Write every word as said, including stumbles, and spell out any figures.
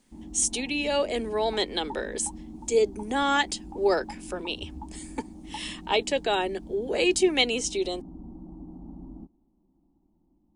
studio enrollment numbers did not work for me. I took on way too many students